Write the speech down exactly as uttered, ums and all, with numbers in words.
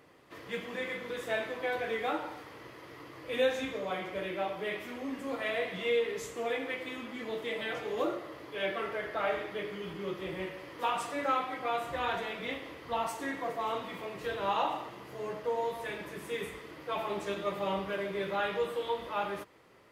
ये पूरे के पूरे सेल को क्या करेगा, एनर्जी प्रोवाइड करेगा। वैक्यूल जो है ये स्टोरिंग वैक्यूल भी होते हैं और कॉन्ट्रैक्टाइल वैक्यूल भी होते हैं। प्लास्टिड आपके पास क्या आ जाएंगे, plastid perform the function of photosynthesis का फंक्शन परफॉर्म करेंगे। Ribosome are